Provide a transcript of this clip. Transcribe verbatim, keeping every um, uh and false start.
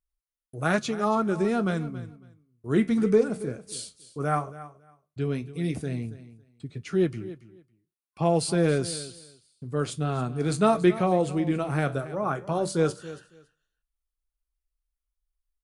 latching on to them and reaping the benefits without doing anything to contribute. Paul says in verse nine, it is not because we do not have that right. Paul says,